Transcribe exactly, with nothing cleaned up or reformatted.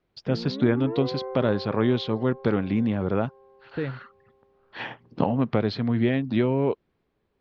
Estás estudiando Mm, entonces para desarrollo de software, pero en línea, ¿verdad? sí. No, me parece muy bien. Yo